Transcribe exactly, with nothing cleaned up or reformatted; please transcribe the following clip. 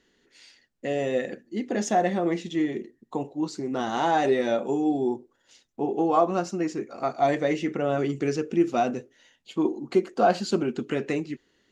É, ir para essa área realmente de concurso na área ou, ou, ou algo relacionado a isso, a- ao invés de ir para uma empresa privada. Tipo, o que que tu acha sobre? Tu pretende